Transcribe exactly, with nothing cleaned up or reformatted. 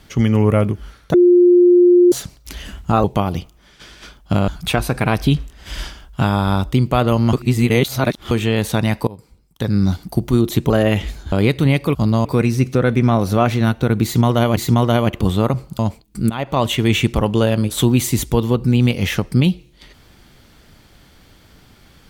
čo minulú radu. A upáli. Čas sa kráti a tým pádom easy riešiť sa, že sa nejako ten kupujúci ple. Je tu niekoľko no, rizik, ktoré by mal zvážiť, na ktoré by si mal dávať, si mal dávať pozor. No, najpálčivejší problém súvisí s podvodnými e-shopmi.